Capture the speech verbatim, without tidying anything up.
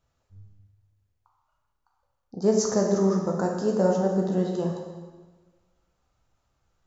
детская дружба какие должны быть друзья